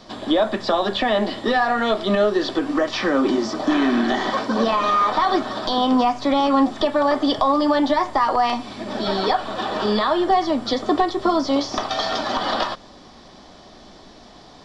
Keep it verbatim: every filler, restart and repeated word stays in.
Yep, it's all the trend. Yeah, I don't know if you know this, but retro is in. Yeah, that was in yesterday when Skipper was the only one dressed that way. Yep. Now you guys are just a bunch of posers.